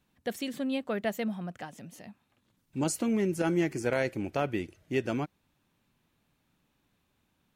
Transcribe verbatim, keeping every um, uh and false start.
तफसील सुनिए कोयटा से मोहम्मद कासिम से। मस्तंग में इंतजामिया के जराये के मुताबिक ये धमाका